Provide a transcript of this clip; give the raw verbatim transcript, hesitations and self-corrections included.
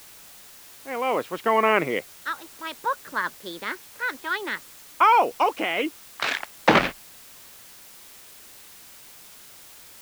Hey, Lois, what's going on here? Oh, it's my book club, Peter. Come, join us. Oh, okay.